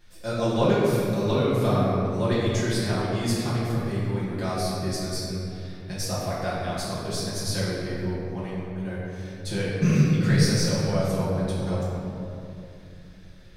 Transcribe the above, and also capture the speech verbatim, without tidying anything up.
A, a lot of a lot of um, a lot of interest now is coming from people in regards to business and, and stuff like that. Now it's not just necessarily people wanting, you know, to increase their self-worth or mental health.